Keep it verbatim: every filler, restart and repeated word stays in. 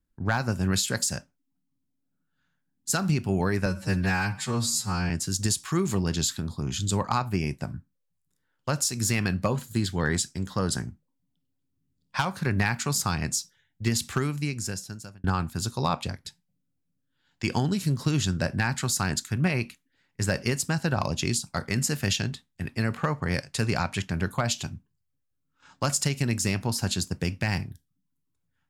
rather than restricts it. Some people worry that the natural sciences disprove religious conclusions or obviate them. Let's examine both of these worries in closing. How could a natural science disprove the existence of a non-physical object? The only conclusion that natural science could make is that its methodologies are insufficient and inappropriate to the object under question. Let's take an example such as the Big Bang.